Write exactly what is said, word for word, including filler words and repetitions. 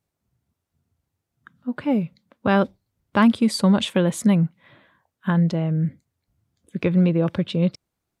Okay. Well, thank you so much for listening and um, for giving me the opportunity